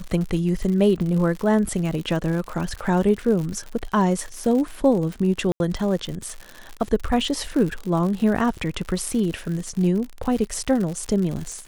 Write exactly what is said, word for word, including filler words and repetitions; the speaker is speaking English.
think the youth and maiden who are glancing at each other across crowded rooms with eyes so full of mutual intelligence, of the precious fruit long hereafter to proceed from this new, quite external stimulus.